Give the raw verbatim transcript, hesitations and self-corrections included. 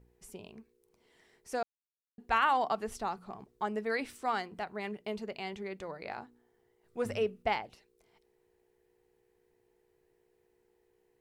seeing. So the bow of the Stockholm, on the very front that ran into the Andrea Doria, was a bed.